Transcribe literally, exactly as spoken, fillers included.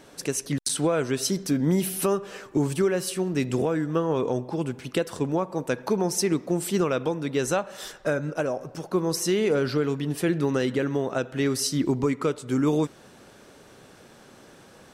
jusqu'à ce qu'il soit, je cite, mis fin aux violations des droits humains en cours depuis quatre mois quand a commencé le conflit dans la bande de Gaza. Euh, alors, pour commencer, Joël Rubinfeld, on a également appelé aussi au boycott de l'euro.